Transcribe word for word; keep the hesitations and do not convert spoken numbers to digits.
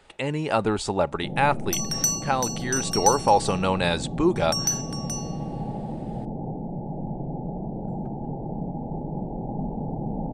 any other celebrity athlete. Kyle Giersdorf, also known as Booga,